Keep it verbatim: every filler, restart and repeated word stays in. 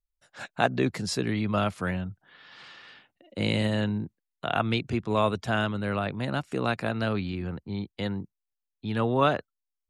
I do consider you my friend. And I meet people all the time, and they're like, man, I feel like I know you. And, and you know what?